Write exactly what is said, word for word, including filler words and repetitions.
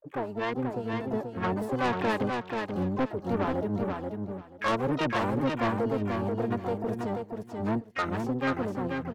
കൈകാര്യം ചെയ്യുന്നത് മനസ്സിലാക്കാതെ എന്റെ കുട്ടി വളരുമ്പോൾ വളരുമ്പോൾ അവരുടെ ബാങ്ക് അക്കൗണ്ടിലെ നിയന്ത്രണത്തെ കുറിച്ച് ഞാൻ ആശങ്കാകുലനായി.